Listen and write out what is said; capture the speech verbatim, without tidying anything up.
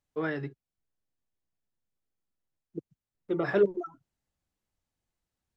الهواية دي تبقى حلوة.